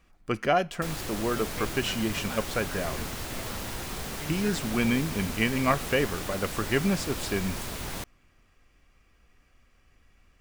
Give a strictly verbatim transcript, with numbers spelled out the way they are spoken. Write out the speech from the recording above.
But God turns the word of propitiation upside down. He is winning and gaining our favor by the forgiveness of sins